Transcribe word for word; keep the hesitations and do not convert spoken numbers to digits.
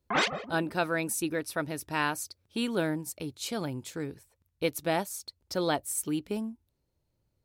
Uncovering secrets from his past, he learns a chilling truth. It's best to let sleeping